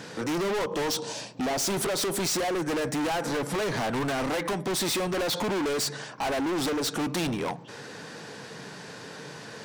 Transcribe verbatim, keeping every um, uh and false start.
de votos, las cifras oficiales de la entidad reflejan una recomposición de las curules a la luz del escrutinio.